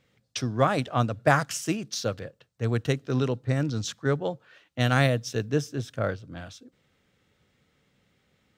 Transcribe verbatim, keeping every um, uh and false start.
to write on the back seats of it. They would take the little pens and scribble, and I had said, this, this car is massive.